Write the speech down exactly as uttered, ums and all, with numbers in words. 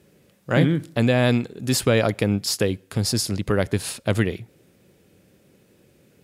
right? Mm-hmm. And then this way I can stay consistently productive every day.